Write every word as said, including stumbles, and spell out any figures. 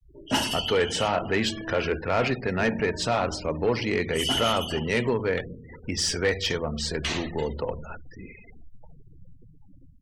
a to je car, da isto kaže, tražite najprije carstva Božijega i pravde njegove i sve će vam se drugo dodati.